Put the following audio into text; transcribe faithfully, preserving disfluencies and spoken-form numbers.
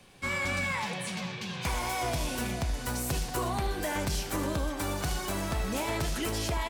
Эй, секундочку, не выключай.